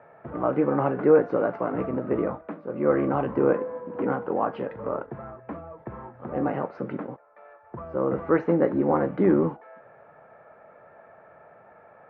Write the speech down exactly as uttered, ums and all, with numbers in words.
A lot of people don't know how to do it, so that's why I'm making the video. So if you already know how to do it, you don't have to watch it, but it might help some people. So the first thing that you want to do